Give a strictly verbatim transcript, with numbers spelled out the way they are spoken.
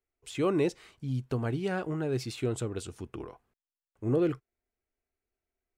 opciones y tomaría una decisión sobre su futuro. Uno del